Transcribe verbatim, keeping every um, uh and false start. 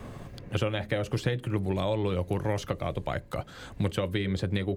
No se on ehkä joskus seitsemänkymmentäluvulla ollut joku roskakaatopaikka, mutta se on viimeiset niinku